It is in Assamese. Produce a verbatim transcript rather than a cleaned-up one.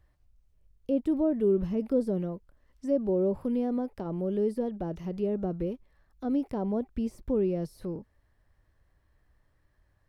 এইটো বৰ দুৰ্ভাগ্যজনক যে বৰষুণে আমাক কামলৈ যোৱাত বাধা দিয়াৰ বাবে আমি কামত পিছ পৰি আছোঁ।